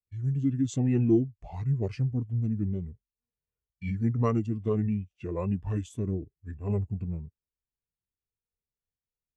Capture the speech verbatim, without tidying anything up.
Event జరిగే సమయంలో భారీ వర్షం పడుతుందని విన్నాను. ఈవెంట్ మేనేజర్ దానిని ఎలా నిభాయిస్తారో వినాలనుకుంటున్నాను.